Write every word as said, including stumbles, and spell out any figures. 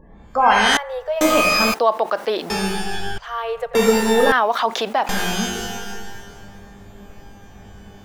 ก่อนหน้านี้ก็ยังเห็นทำตัวปกติดีใครจะไปรู้ล่ะว่าเขาคิดแบบนี้